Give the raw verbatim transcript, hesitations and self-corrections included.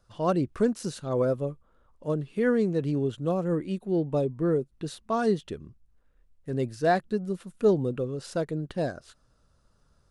haughty princess, however, on hearing that he was not her equal by birth, despised him, and exacted the fulfilment of a second task.